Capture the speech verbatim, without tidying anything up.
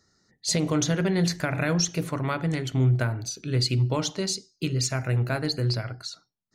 Se'n conserven els carreus que formaven els muntants, les impostes i les arrencades dels arcs.